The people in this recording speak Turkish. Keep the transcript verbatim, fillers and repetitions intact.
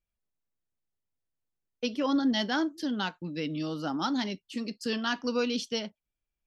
Peki ona neden tırnaklı deniyor o zaman? Hani çünkü tırnaklı böyle işte